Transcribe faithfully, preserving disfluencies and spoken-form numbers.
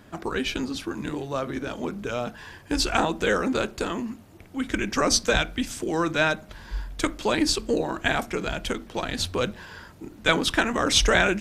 Operations is renewal levy that would uh, is out there that um, we could address that before that took place or after that took place. But that was kind of our strategy.